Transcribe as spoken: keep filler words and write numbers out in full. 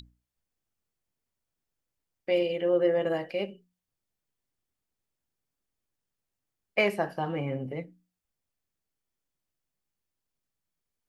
Pero de verdad que exactamente.